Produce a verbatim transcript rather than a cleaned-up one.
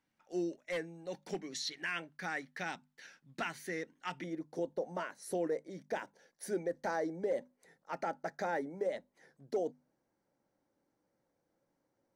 応援の拳何回か罵声浴びること、まあそれ以下。冷たい目温かい目どっ